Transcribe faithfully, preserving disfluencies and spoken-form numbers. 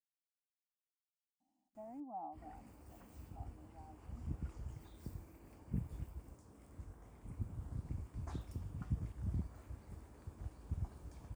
Very well then, said Missus Hartley, rising.